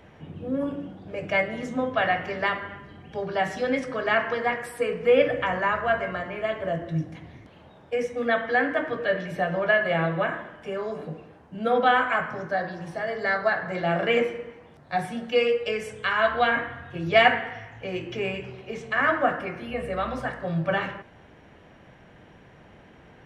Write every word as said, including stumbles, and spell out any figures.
un mecanismo para que la población escolar pueda acceder al agua de manera gratuita. Es una planta potabilizadora de agua que, ojo, no va a potabilizar el agua de la red, así que es agua que ya, eh, que es agua que, fíjense, vamos a comprar.